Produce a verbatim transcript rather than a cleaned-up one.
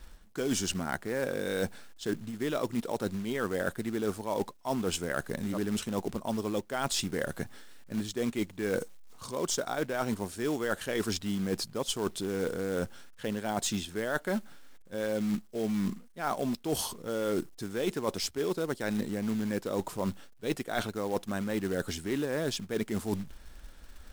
keuzes maken. Hè. Uh, ze, die willen ook niet altijd meer werken. Die willen vooral ook anders werken. En die ja. willen misschien ook op een andere locatie werken. En dus denk ik de grootste uitdaging van veel werkgevers die met dat soort uh, uh, generaties werken. Um, om, ja, om toch uh, te weten wat er speelt. Hè. Wat jij, jij noemde net ook van, weet ik eigenlijk wel wat mijn medewerkers willen? Hè? Dus ben ik in vo-